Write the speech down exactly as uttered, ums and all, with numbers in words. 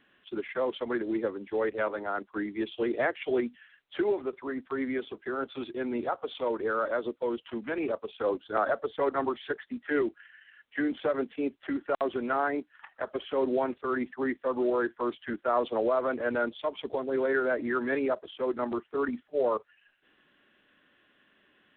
to the show, somebody that we have enjoyed having on previously. Actually, two of the three previous appearances in the episode era as opposed to mini episodes. Uh, episode number sixty-two, June seventeenth, two thousand nine. Episode one thirty-three, February first, two thousand eleven. And then subsequently later that year, mini episode number thirty-four,